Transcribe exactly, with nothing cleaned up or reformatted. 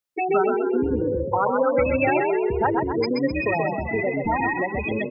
Audio radio, touch business square. See the chat messaging